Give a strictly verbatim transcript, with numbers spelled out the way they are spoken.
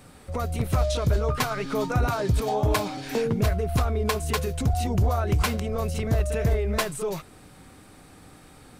Quanti in faccia ve lo carico dall'alto. Merda infami, non siete tutti uguali, quindi non ti metterei in mezzo.